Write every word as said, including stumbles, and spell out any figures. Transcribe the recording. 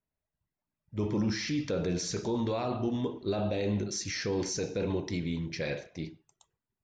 Dopo l'uscita del secondo album la band si sciolse per motivi incerti.